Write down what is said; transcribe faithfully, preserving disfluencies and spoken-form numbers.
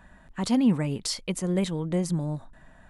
At any rate, it's a little dismal.